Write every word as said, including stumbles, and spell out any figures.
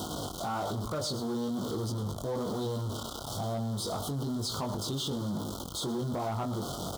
uh, impressive win. It was an important win, and I think in this competition, to win by one hundred